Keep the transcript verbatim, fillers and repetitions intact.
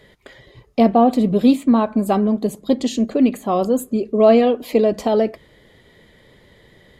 Er baute die Briefmarkensammlung des britischen Königshauses, die Royal Philatelic